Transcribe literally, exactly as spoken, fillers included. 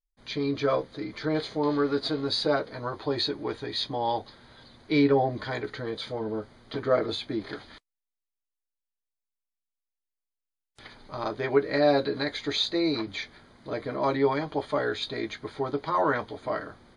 change out the transformer that's in the set and replace it with a small eight ohm kind of transformer to drive a speaker. Uh, they would add an extra stage, like an audio amplifier stage, before the power amplifier.